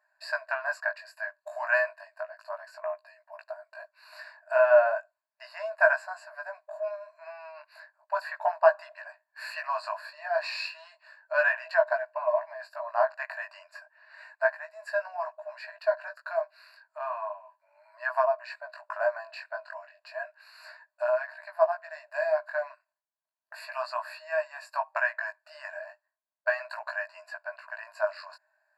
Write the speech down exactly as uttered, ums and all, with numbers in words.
se întâlnesc aceste curente intelectuale extraordinar de importante, e interesant să vedem cum pot fi compatibile filozofia și religia, care până la urmă este un act de credință. Dar credință nu oricum. Și aici cred că uh, e valabil și pentru Clement și pentru Origen. Uh, cred că e valabilă ideea că filozofia este o pregătire pentru credință, pentru credința justă.